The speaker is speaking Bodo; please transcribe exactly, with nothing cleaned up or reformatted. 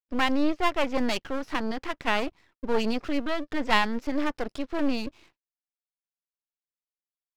मानि जागायजेननायखौ साननो थाखाय बयनिख्रुइबो गोजानसिन हाथरखिफोरनि